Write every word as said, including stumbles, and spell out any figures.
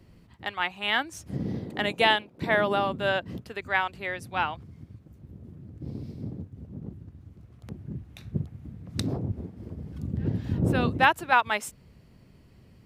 and my hands. And again, parallel the to the ground here as well. So that's about my